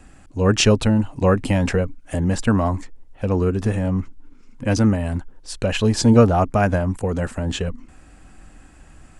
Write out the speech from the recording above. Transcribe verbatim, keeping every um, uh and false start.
Lord Chiltern, Lord Cantrip, and Mister Monk had alluded to him as a man specially singled out by them for their friendship.